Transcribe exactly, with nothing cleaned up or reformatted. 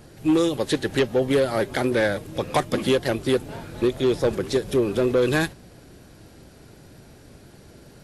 มือประสิทธิภาพบวิเอากันแต่ประกอบปัจจัยแถมเตียนี่คือสมปัจจัยจุดจังเดินฮะ